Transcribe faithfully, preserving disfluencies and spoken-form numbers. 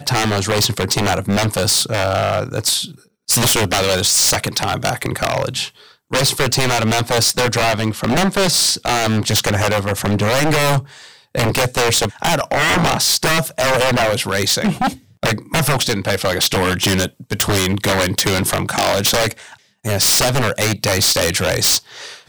time I was racing for a team out of Memphis. Uh, that's so this was, by the way, this is the second time back in college. Racing for a team out of Memphis. They're driving from Memphis. I'm just going to head over from Durango and get there. So I had all my stuff and I was racing. Like, my folks didn't pay for like a storage unit between going to and from college. So like, in a seven or eight day stage race.